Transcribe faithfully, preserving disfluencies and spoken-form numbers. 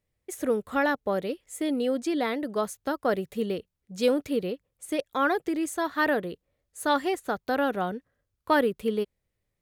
ଶୃଙ୍ଖଳା ପରେ ସେ ନ୍ୟୁଜିଲାଣ୍ଡ ଗସ୍ତ କରିଥିଲେ, ଯେଉଁଥିରେ ସେ ଅଣତିରିଶ ହାରରେ ଶହେ ସତର ରନ୍ କରିଥିଲେ ।